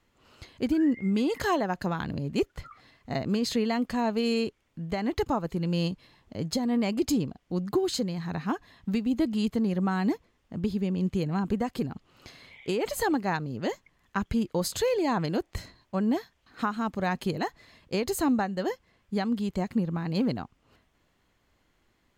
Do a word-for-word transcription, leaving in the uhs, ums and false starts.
ඉතින් මේ කාලවකවානුවේදීත් මේ ශ්‍රී ලංකාවේ දැනට පවතින මේ ජන නැගිටීම උද්ඝෝෂණය හරහා විවිධ ගීත නිර්මාණ බිහි වෙමින් තියෙනවා අපි දකිනවා. ඒට සමගාමීව අපි ඕස්ට්‍රේලියාවෙනුත් ඔන්න හාහාපුරා කියලා ඒට සම්බන්ධව යම් ගීතයක් නිර්මාණය වෙනවා.